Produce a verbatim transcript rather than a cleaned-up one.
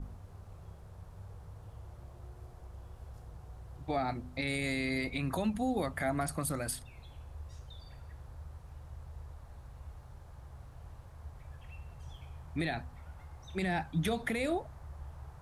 Buah, eh, ¿en compu o acá más consolas? Mira, mira, yo creo.